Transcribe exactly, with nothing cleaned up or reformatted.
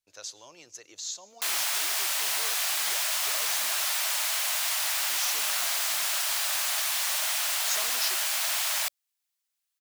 Thessalonians that if someone is able to work and yet does not, he should not eat. Someone should